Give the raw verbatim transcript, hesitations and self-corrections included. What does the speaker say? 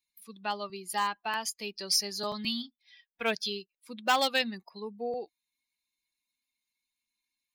futbalový zápas tejto sezóny proti futbalovému klubu